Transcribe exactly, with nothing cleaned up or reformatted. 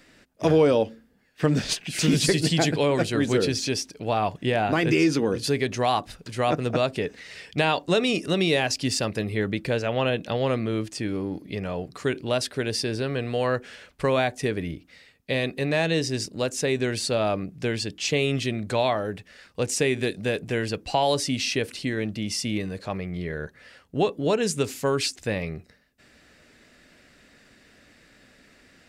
of oil from the strategic, from the strategic oil reserve, reserve, which is just, wow. Yeah. Nine it's, days worth. It's like a drop, a drop in the bucket. Now, let me let me ask you something here, because I want to I want to move to, you know, crit, less criticism and more proactivity. And and that is is let's say there's um, there's a change in guard. Let's say that, that there's a policy shift here in D C in the coming year. What what is the first thing